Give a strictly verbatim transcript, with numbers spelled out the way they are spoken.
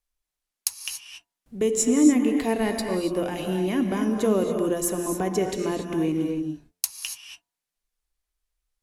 Bech nyanya gi karat oidho ahinya bang' jood bura somo bajet mar dweni.